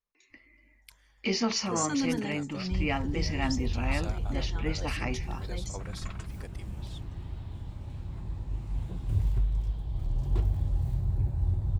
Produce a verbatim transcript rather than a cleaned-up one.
És el segon centre industrial més gran d'Israel després de Haifa.